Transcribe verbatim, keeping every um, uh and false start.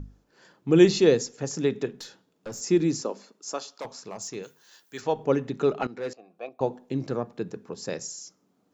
Malaysia has facilitated a series of such talks last year before political unrest in Bangkok interrupted the process.